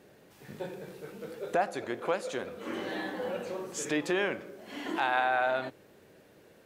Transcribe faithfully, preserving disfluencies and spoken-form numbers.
That's a good question. Stay tuned. Um,